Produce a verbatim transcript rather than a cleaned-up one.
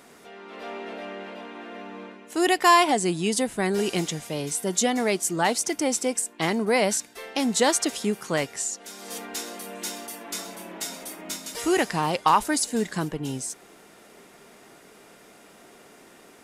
Foodakai has a user-friendly interface that generates life statistics and risk in just a few clicks. Foodakai offers food companies